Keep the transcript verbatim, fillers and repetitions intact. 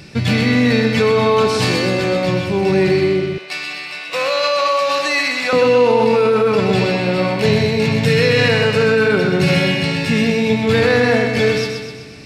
Give yourself away. Oh, the overwhelming, never-ending reckless